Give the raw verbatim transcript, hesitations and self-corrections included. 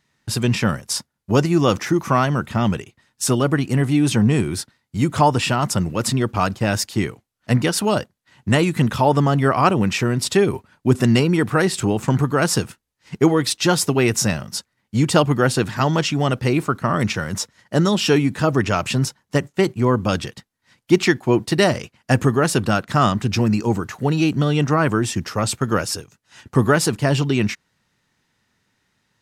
of insurance. Whether you love true crime or comedy, celebrity interviews or news, you call the shots on what's in your podcast queue. And guess what? Now you can call them on your auto insurance too with the Name Your Price tool from Progressive. It works just the way it sounds. You tell Progressive how much you want to pay for car insurance, and they'll show you coverage options that fit your budget. Get your quote today at Progressive dot com to join the over twenty-eight million drivers who trust Progressive. Progressive Casualty Insurance.